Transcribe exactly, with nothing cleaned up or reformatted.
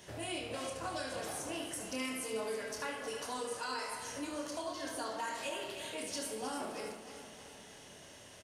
Hey, those colors are snakes dancing over your tightly closed eyes, and you will have told yourself that ache is just love.